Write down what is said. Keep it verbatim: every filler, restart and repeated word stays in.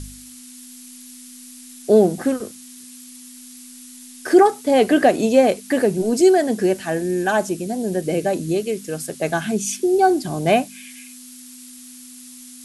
어, 그, 그렇대. 그러니까 이게, 그러니까 요즘에는 그게 달라지긴 했는데 내가 이 얘기를 들었을 때가 한 십 년 전에